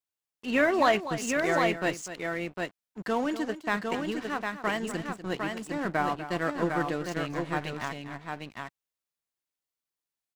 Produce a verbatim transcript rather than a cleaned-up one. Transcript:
your life was your scary, life but scary, but go into the fact that you have friends and people that you care about that are overdosing or having or having